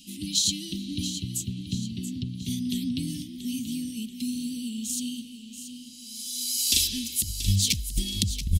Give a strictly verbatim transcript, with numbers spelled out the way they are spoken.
We should meet, and I knew with you it'd be easy. I've touched you, touched you,